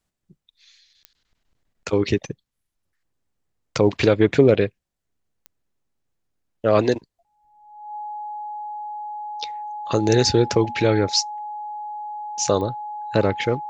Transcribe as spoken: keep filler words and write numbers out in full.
Tavuk eti. Tavuk pilav yapıyorlar ya. Ya annen, annene söyle tavuk pilav yapsın sana her akşam.